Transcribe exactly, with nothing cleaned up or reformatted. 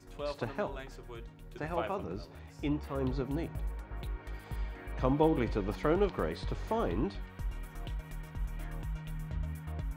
to help, to help others in times of need. Come boldly to the throne of grace to find